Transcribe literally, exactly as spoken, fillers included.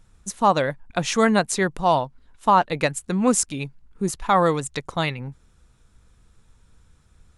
His father, Ashur-natsir Pal, fought against the Muski, whose power was declining.